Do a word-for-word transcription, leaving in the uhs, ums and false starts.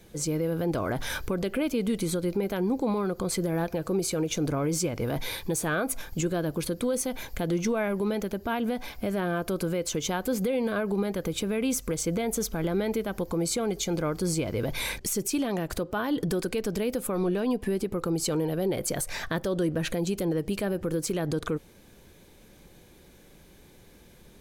zgjedhjeve vendore, por dekreti i dytë i zotit Meta nuk u morë në konsiderat nga Komisioni Qendror i Zgjedhjeve. Në seancë, gjykata kushtetuese ka dëgjuar argumentet e palëve edhe ato të vetë shoqatës deri në argumentet e qeverisë, presidencës, parlamentit apo Komisionit Qendror të Zgjedhjeve. Secila nga këto palë do të ketë drejtë të formulojë një pyetje për Komisionin e Venecias. Ato do i bashkangjiten edhe pikave për të cilat do të kërkojnë